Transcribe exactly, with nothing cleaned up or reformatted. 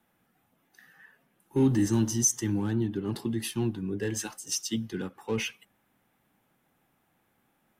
Au des indices témoignent de l'introduction de modèles artistiques de l'approche hellènique.